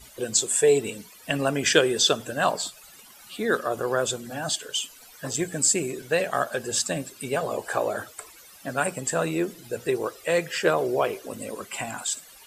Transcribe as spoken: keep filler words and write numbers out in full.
evidence of fading. And let me show you something else. Here are the resin masters. As you can see, they are a distinct yellow color. And I can tell you that they were eggshell white when they were cast.